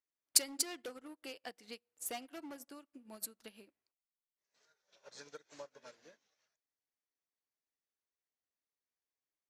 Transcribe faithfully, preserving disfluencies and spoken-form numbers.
चंचल डोहरू के अतिरिक्त सैकड़ों मजदूर मौजूद रहे। हरजिंदर कुमार बनाइए।